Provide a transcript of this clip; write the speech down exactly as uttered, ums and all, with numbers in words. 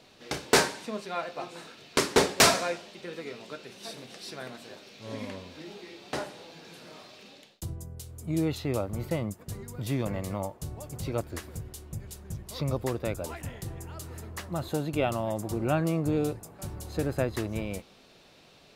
気持ちがやっぱ戦いってる時よりもガッと引き締まりますよ。ユーエフシー はにせんじゅうよねんのいちがつシンガポール大会ですね。まあ正直あの僕ランニングしてる最中に